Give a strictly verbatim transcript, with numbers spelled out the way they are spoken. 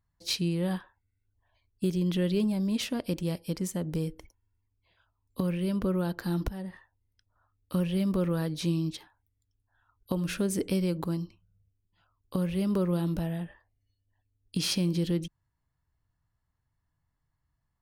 Kira irindiro ry'enyamaishwa erya Elizabeth, orurembo rwa Kampala, orurembo rwa Jinja, omushozi Elgon, orurembo rwa Mbarara, ishengyero